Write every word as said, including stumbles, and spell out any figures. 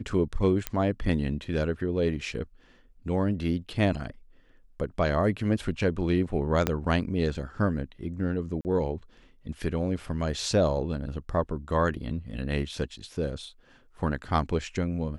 to oppose my opinion to that of your ladyship, nor indeed can I, but by arguments which I believe will rather rank me as a hermit, ignorant of the world, and fit only for my cell than as a proper guardian, in an age such as this, for an accomplished young woman.